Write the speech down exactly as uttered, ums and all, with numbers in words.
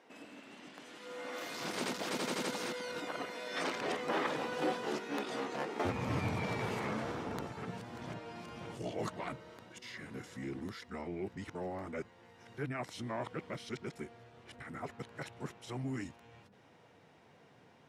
Snel die aan het. De afsnacht het was het. Dan had het echt voor zo'n moeite.